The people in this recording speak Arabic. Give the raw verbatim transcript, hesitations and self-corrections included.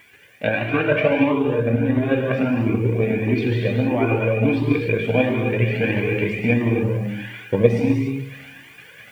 اتمنى ان شاء الله النادي مثلا يدرسوا يستخدموا على جزء صغير من تاريخ كريستيانو وميسي